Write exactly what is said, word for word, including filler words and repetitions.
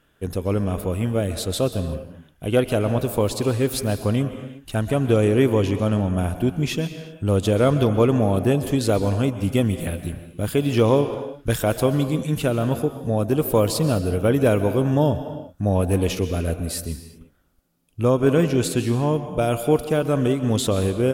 انتقال مفاهیم و احساساتمون. اگر کلمات فارسی رو حفظ نکنیم کم کم دایره واژگان ما محدود میشه، لاجرم دنبال معادل توی زبانهای دیگه میگردیم و خیلی جاها به خطا میگیم این کلمه خب معادل فارسی نداره، ولی در واقع ما معادلش رو بلد نیستیم. لابلای جستجوها برخورد کردم به یک مصاحبه